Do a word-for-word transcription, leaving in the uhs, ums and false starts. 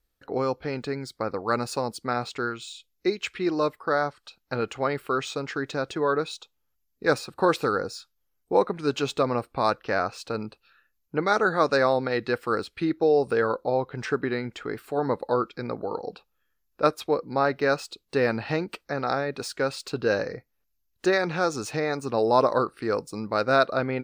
oil paintings by the Renaissance masters, H P Lovecraft, and a twenty-first century tattoo artist? Yes, of course there is. Welcome to the Just Dumb Enough podcast, and no matter how they all may differ as people, they are all contributing to a form of art in the world. That's what my guest, Dan Henk, and I discussed today. Dan has his hands in a lot of art fields, and by that I mean